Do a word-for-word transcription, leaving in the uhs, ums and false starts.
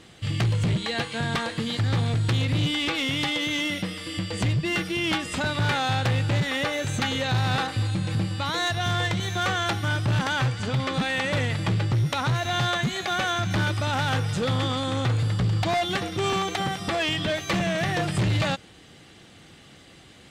सैयदा इनो गिरी जिंदगी सवार दे सिया बारा इमाम बाजू है बारा इमाम बाजू कोल को न कोई लगे सिया।